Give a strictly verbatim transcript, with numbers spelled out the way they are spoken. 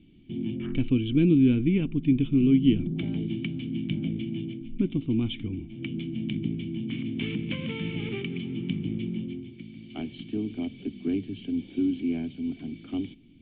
Καθορισμένο δηλαδή από την τεχνολογία. Με τον Θωμάσιο μου. I've still got the greatest enthusiasm and confidence.